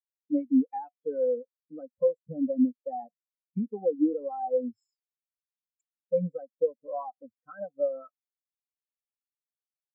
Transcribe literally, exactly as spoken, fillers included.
maybe after, like post-pandemic, that people will utilize things like Filter Off as kind of a